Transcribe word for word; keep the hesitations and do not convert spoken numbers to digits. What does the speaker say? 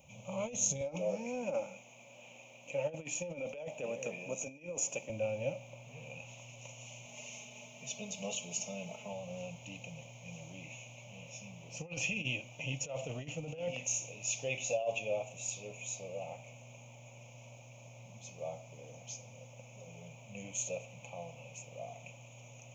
Oh, I see him. Yeah. You can hardly see him in the back there with the with the needles sticking down. Yeah. Yeah. He spends most of his time crawling around deep in the in the reef. Yeah, so what does he eat? He eats off the reef in the back. He, eats, he scrapes algae off the surface of the rock. There's a rock there or something. The new stuff can colonize the rock.